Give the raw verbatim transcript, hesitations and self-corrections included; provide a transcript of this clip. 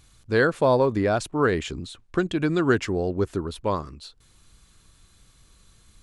There follow the aspirations printed in the ritual with the response.